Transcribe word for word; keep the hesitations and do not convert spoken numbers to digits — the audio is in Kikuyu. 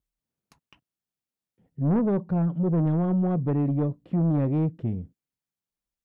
Nĩũgoka mũthenya wa mwambĩrĩrio kiumia gĩkĩ?